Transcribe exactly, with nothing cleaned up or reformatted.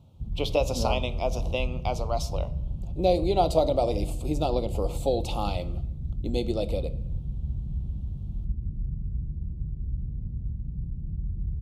just as a no. signing, as a thing, as a wrestler. No, you're not talking about like a, he's not looking for a full time. You maybe like a.